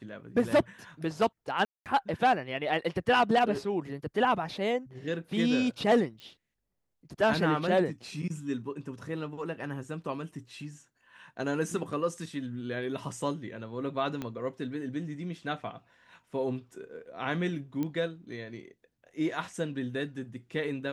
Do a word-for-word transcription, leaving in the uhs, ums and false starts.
اللعبه دي بالظبط بالظبط عندك حق فعلا. يعني انت بتلعب لعبه سولز، انت بتلعب عشان غير في تشالنج، انت بتلعب عشان انا عملت التشالنج. تشيز للب... انت متخيل انا بقول لك انا هزمته وعملت تشيز؟ انا لسه ما خلصتش ال... يعني اللي حصل لي. انا بقول لك بعد ما جربت البيلد البيلد دي مش نافعه، فقمت عامل جوجل يعني ايه احسن بيلدات ضد الكائن ده